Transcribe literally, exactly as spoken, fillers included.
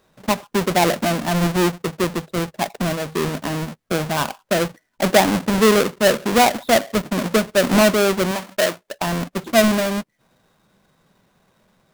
capacity development and the use of digital technology and all that. So again, some really exploratory workshops looking at different models and methods um, for training.